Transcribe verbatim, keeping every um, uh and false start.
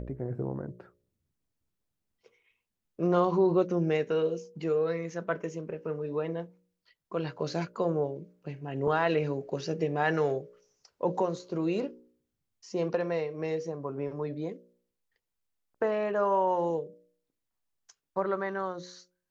en ese momento? No juzgo tus métodos. Yo en esa parte siempre fui muy buena con las cosas como pues, manuales o cosas de mano o, o construir. Siempre me, me desenvolví muy bien. Pero por lo menos